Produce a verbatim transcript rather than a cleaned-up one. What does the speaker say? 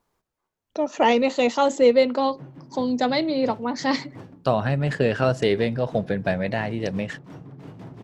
ก็ใครไม่เคยเข้าเซเว่นก็คงจะไม่มีหรอกมั้งค่ะต่อให้ไม่เคยเข้าเซเว่นก็คงเป็นไปไม่ได้ที่จะไม่